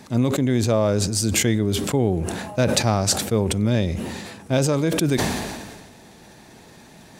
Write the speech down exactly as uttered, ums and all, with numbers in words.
and look into his eyes as the trigger was pulled. That task fell to me. As I lifted the